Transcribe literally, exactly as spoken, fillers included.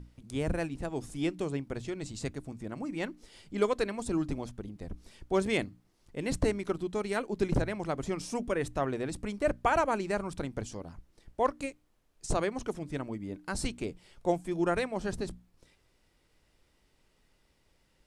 y he realizado cientos de impresiones y sé que funciona muy bien. Y luego tenemos el último Sprinter. Pues bien, en este microtutorial utilizaremos la versión súper estable del Sprinter para validar nuestra impresora, porque sabemos que funciona muy bien. Así que configuraremos este